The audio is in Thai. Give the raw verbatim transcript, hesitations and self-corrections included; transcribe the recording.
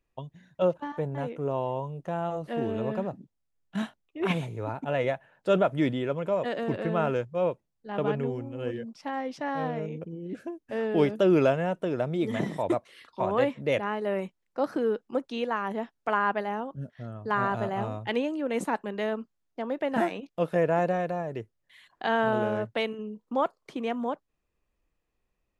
เออใชเป็นนักร้อ่องเเก้าสิบแล้วมันก็แบบออ ฮะอะไรวะอะไรเงี้ยจนแบบอยู่ดีแล้วมันก็แบเออบเออเออผุดขึ้นมาเลยว่าแบบลาบานูคาบานูนอะไรนเงี้ยใช่ใช่เออ เอ อุ้ยตื่อนแล้วนะตื่นแล้วมีอีกไหมขอแบบขโอ้อเด็ยดเด็ดได้เลยก็คือเมื่อกี้ลาใช่ปะปลาไปแล้วเออเออลาเออเออเออไปแล้วอันนี้ยังอยู่ในสัตว์เหมือนเดิมยังไม่ไปไหนฮะโอเคได้ได้ได้ดิเออมาเลยเป็นมดทีเนี้ยมด